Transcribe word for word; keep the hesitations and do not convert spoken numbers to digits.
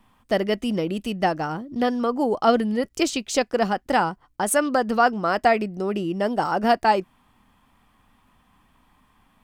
ತರಗತಿ ನಡೀತಿದ್ದಾಗ ನನ್ ಮಗು ಅವ್ರ್ ನೃತ್ಯ ಶಿಕ್ಷಕ್ರ ಹತ್ರ ಅಸಂಬದ್ಧವಾಗ್ ಮಾತಾಡಿದ್ನೋಡಿ ನಂಗ್ ಆಘಾತ ಆಯ್ತು.